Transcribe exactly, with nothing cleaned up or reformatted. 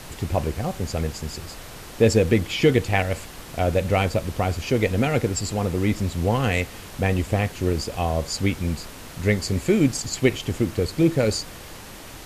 to public health in some instances. There's a big sugar tariff uh, that drives up the price of sugar in America. This is one of the reasons why manufacturers of sweetened drinks and foods switch to fructose glucose.